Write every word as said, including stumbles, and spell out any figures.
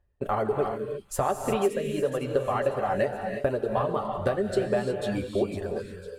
ஆளுமை. சாஸ்திரிய சங்கீதம் அறிந்த பாடகரான தனது மாமா தனஞ்சய் பானர்ஜியை போல் இருந்தது.